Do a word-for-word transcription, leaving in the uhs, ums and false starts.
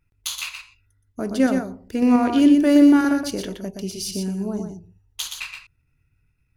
Ajo, pi ngo in pe imaro cito ka tic ceng angwen?